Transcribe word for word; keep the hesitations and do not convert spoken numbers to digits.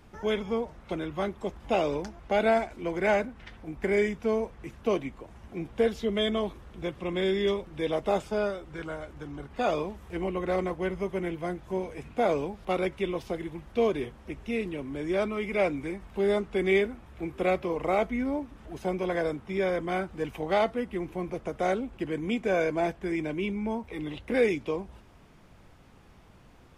Acuerdo con el Banco Estado para lograr un crédito histórico, un tercio menos del promedio de la tasa de la, del mercado. Hemos logrado un acuerdo con el Banco Estado para que los agricultores pequeños, medianos y grandes puedan tener un trato rápido, usando la garantía además del FOGAPE, que es un fondo estatal que permite además este dinamismo en el crédito.